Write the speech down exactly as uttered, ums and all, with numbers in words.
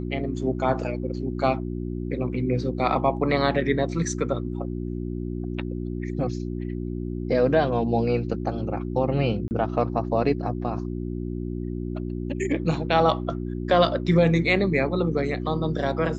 anime suka, drakor suka, film Indo suka, apapun yang ada di Netflix ketonton. Ya udah, ngomongin tentang drakor nih. Drakor favorit apa? Nah, kalau kalau dibanding anime ya, aku lebih banyak nonton drakor